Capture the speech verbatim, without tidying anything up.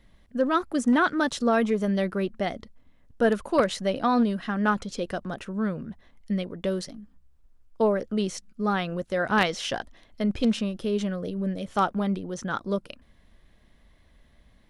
The rock was not much larger than their great bed, but of course they all knew how not to take up much room, and they were dozing. Or at least lying with their eyes shut, and pinching occasionally when they thought Wendy was not looking.